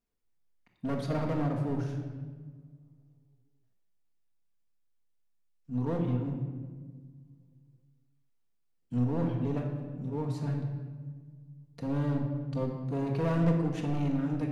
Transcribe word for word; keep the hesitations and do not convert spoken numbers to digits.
لا بصراحة ده معرفوش. نروح يا عم، نروح ليه لأ، نروح سهل. تمام، طب كده عندك اوبشنين، عندك